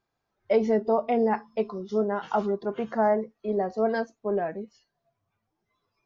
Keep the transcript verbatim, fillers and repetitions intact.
excepto en la ecozona afrotropical y las zonas polares.